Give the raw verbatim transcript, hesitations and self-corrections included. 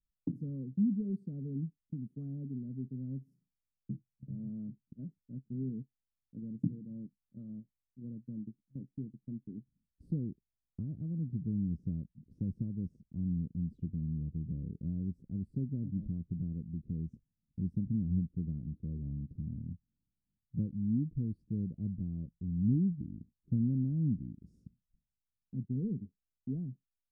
So huge oh seven to the flag and everything else. Uh, yeah, that's really what I got to say about uh, what I've done to help heal the country. So I, I wanted to bring this up because I saw this on your Instagram the other day. I was I was so glad okay. you talked about it because it was something I had forgotten for a long time. But you posted about a movie from the nineties. I did, yeah.